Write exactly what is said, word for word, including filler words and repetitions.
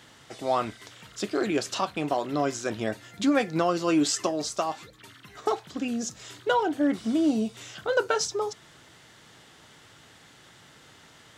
One. Security is talking about noises in here. Did you make noise while you stole stuff? Oh, please. No one heard me. I'm the best mouse.